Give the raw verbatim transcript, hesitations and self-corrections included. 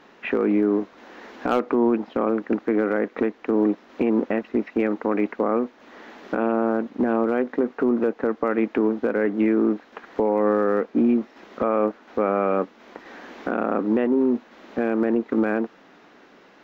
show you how to install and configure right-click tools in S C C M twenty twelve. Uh, now, right-click tools are third-party tools that are used for ease of uh, uh, many uh, many commands